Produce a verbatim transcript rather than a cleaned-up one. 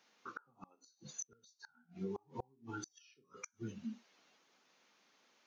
cards this first time you are almost sure to win.